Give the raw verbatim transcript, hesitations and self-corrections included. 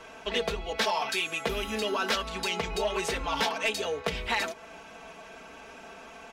They blew apart. Baby girl, you know I love you and you always in my heart. Ayo, half